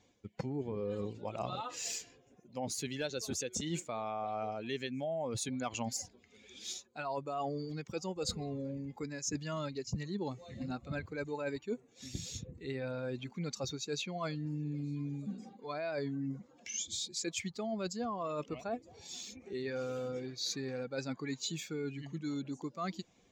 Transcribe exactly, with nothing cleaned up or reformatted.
pour euh, voilà, dans ce village associatif à l'événement euh, Submergence. Alors bah on est présent parce qu'on connaît assez bien Gâtinais Libre, on a pas mal collaboré avec eux et, euh, et du coup notre association a une ouais a une sept huit ans on va dire à peu près et euh, c'est à la base un collectif euh, du coup de, de copains qui